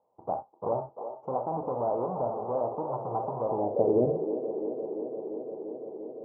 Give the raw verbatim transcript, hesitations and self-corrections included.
Pak, ya. Silakan dicobain dan gue yakin masing-masing dari kalian